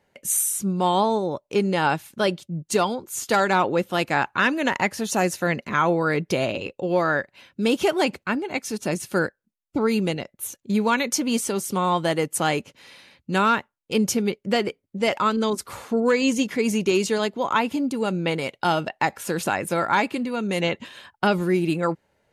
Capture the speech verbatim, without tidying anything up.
small enough. Like, don't start out with like a, I'm going to exercise for an hour a day, or make it like, I'm going to exercise for three minutes. You want it to be so small that it's like not intimate, that, that on those crazy, crazy days, you're like, well, I can do a minute of exercise, or I can do a minute of reading, or